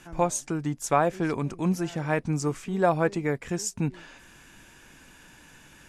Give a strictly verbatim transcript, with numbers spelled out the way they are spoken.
Apostel, die Zweifel und Unsicherheiten so vieler heutiger Christen